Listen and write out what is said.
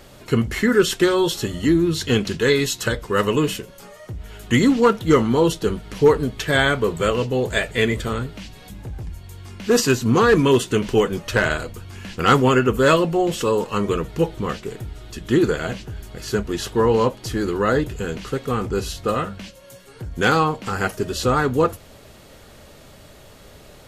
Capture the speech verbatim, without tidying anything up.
Computer skills to use in today's tech revolution. Do you want your most important tab available at any time? This is my most important tab, and I want it available, so I'm going to bookmark it. To do that, I simply scroll up to the right and click on this star. Now I have to decide what